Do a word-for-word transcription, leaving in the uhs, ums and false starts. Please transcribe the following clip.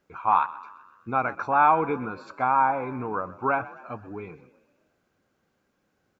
hot, not a cloud in the sky, nor a breath of wind.